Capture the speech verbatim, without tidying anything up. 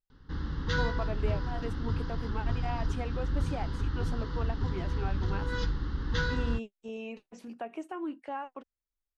Como para el Día de Madres, como que toquen mariachi, algo especial, ¿sí? No solo con la comida, sino algo más. Y, y resulta que está muy caro